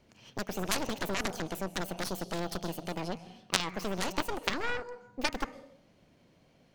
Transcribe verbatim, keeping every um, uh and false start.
И ако се загледаш в тези малки, те са петдесет, шейсет, четиридесет даже, ако се загледаш, те са буквално два пъти